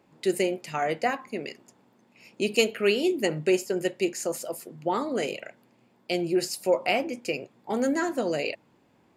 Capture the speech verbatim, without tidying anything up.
to the entire document. You can create them based on the pixels of one layer and use for editing on another layer.